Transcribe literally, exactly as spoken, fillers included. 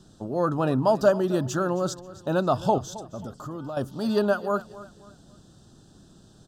award-winning multimedia journalist and the host of the Crude Life Media Network,